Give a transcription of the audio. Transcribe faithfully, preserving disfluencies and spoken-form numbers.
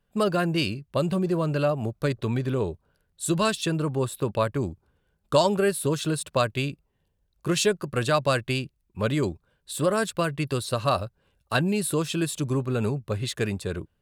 మహాత్మా గాంధీ పంతొమ్మిది వందల ముప్పై తొమ్మిదిలో సుభాష్ చంద్రబోస్తో పాటు కాంగ్రెస్ సోషలిస్ట్ పార్టీ, కృషక్ ప్రజా పార్టీ మరియు స్వరాజ్ పార్టీతో సహా అన్ని సోషలిస్టు గ్రూపులను బహిష్కరించారు.